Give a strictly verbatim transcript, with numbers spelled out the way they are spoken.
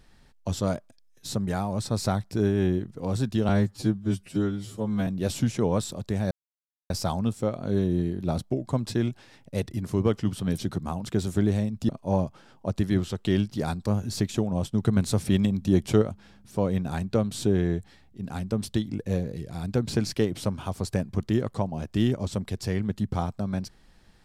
Og så, som jeg også har sagt, øh, også direkte til bestyrelsesformand, jeg synes jo også, og det har jeg savnet før øh, Lars Bo kom til, at en fodboldklub som F C København skal selvfølgelig have en direktør, og, og det vil jo så gælde de andre sektioner også. Nu kan man så finde en direktør for en ejendoms... Øh, en ejendomsdel af et ejendomsselskab, som har forstand på det og kommer af det, og som kan tale med de partnere, man